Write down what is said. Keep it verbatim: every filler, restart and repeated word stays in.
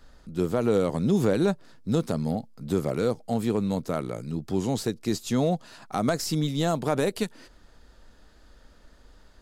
de valeurs nouvelles, notamment de valeurs environnementales. Nous posons cette question à Maximilien Brabec.